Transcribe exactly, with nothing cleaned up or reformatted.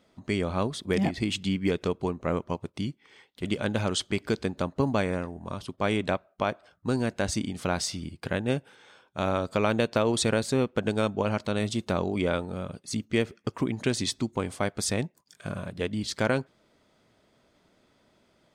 pay your house, whether yep. it's H D B ataupun private property. Jadi anda harus peka tentang pembayaran rumah supaya dapat mengatasi inflasi. Kerana uh, kalau anda tahu, saya rasa pendengar Bual Hartanah S G tahu yang uh, C P F accrued interest is two point five percent. Uh, jadi sekarang